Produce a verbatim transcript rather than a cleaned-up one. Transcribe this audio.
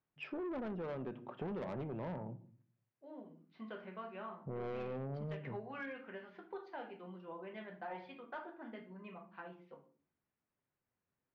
추운 나라인 줄 알았는데 그 정도는 아니구나. 오, 진짜 대박이야. 여기 진짜 오, 겨울 그래서 스포츠 하기 너무 좋아. 왜냐면 날씨도 따뜻한데 눈이 막 다 있어.